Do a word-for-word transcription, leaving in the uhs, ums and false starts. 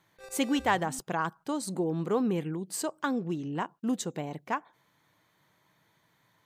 seguita da spratto, sgombro, merluzzo, anguilla, lucioperca,